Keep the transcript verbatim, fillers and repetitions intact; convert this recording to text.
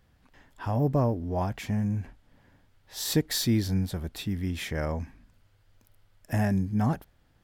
How about watching six seasons of a T V show and not